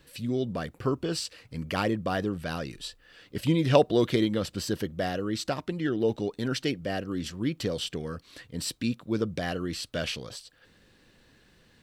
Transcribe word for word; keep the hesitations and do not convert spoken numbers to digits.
fueled by purpose and guided by their values. If you need help locating a specific battery, stop into your local Interstate Batteries retail store and speak with a battery specialist.